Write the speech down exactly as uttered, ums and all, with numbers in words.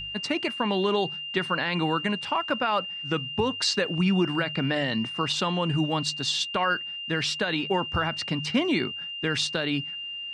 Now, take it from a little different angle. We're going to talk about the books that we would recommend for someone who wants to start their study or perhaps continue their study.